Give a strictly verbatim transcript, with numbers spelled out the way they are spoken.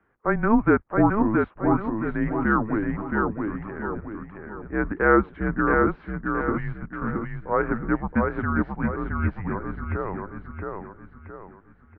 I know that Porthos was in a fair way, fair way, fair way, and as to your, as to your, tell you the truth, I have never been seriously uneasy on his account.